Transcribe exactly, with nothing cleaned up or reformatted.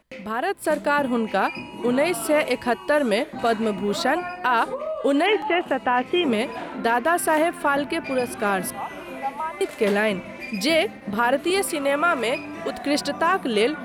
भारत सरकार हुनका उन्नैस सए इकहत्तर में पद्म भूषण आ उन्नैस सए सतासी में दादा साहेब फाल्के पुरस्कार सँ सम्मानित कयलनि, जे भारतीय सिनेमा में उत्कृष्टताक लेल